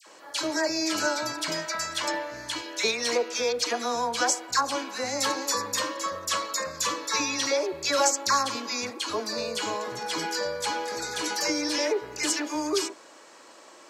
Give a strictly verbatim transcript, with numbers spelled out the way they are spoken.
Dile que ya no vas a volver. Dile que vas a vivir conmigo. Dile que se busca.